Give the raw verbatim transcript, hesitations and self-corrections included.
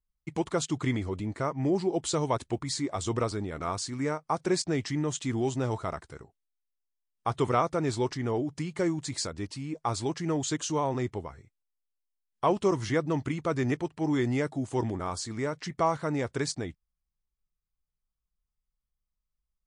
podcastu Krimi hodinka môžu obsahovať popisy a zobrazenia násilia a trestnej činnosti rôzneho charakteru. A to vrátane zločinov týkajúcich sa detí a zločinov sexuálnej povahy. Autor v žiadnom prípade nepodporuje nejakú formu násilia či páchania trestnej